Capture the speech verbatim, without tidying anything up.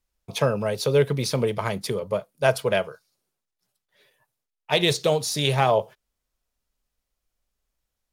term, right? So there could be somebody behind Tua, but that's whatever. I just don't see how